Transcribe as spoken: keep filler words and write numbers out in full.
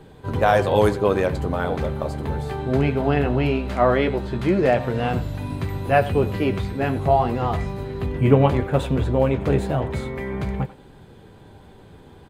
The guys always go the extra mile with our customers. When we go in and we are able to do that for them, that's what keeps them calling us. You don't want your customers to go anyplace else.